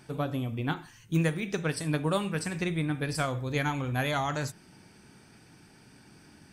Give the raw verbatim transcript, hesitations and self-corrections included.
பார்த்தீங்க அப்படின்னா இந்த வீட்டு பிரச்சனை, இந்த குடோன் பிரச்சனை திருப்பி இன்னும் பெருசாக போகுது. ஏன்னா உங்களுக்கு நிறைய ஆர்டர்ஸ்